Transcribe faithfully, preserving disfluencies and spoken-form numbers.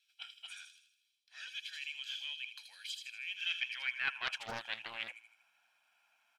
Part of the training was a welding course, and I ended up enjoying that much more than doing